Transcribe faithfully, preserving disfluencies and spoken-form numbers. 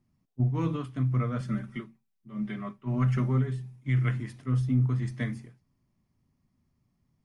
Jugó dos temporadas en el club, donde anotó ocho goles y registró cinco asistencias.